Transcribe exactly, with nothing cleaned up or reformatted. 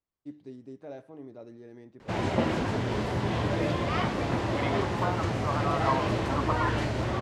chip dei, dei telefoni mi dà degli elementi per...